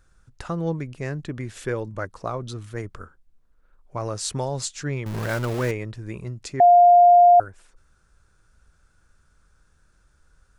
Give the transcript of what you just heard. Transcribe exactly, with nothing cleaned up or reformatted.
The tunnel began to be filled by clouds of vapor, while a small stream ran away into the interior of the earth.